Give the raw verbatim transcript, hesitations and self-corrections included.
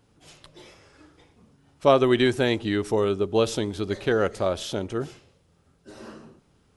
Father, we do thank you for the blessings of the Caritas Center.